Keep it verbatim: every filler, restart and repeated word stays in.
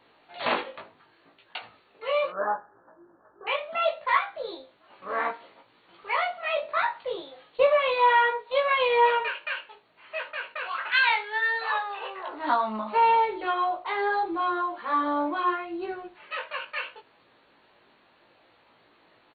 Where's, where's my puppy? Where's my puppy? Here I am. Here I am. Elmo. Hello, Elmo. How are you?